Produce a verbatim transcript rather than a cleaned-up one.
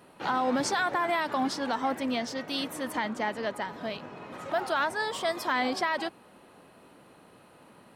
呃，我们是澳大利亚公司，然后今年是第一次参加这个展会。我们主要是宣传一下就。